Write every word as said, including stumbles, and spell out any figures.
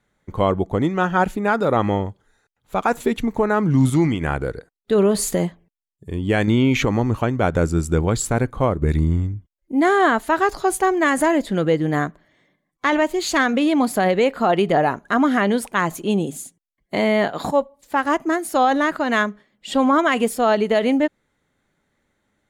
کار بکنین من حرفی ندارم ها. فقط فکر میکنم لزومی نداره. درسته. یعنی شما میخواین بعد از ازدواج سر کار برین؟ نه، فقط خواستم نظرتون رو بدونم. البته شنبه یه مصاحبه کاری دارم اما هنوز قطعی نیست. خب فقط من سوال نکنم، شما هم اگه سوالی دارین ب...